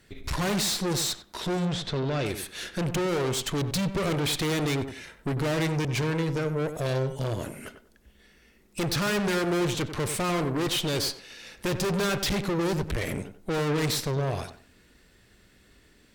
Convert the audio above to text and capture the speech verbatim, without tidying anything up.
priceless clues to life and doors to a deeper understanding regarding the journey that we're all on. In time, there emerged a profound richness that did not take away the pain or erase the loss.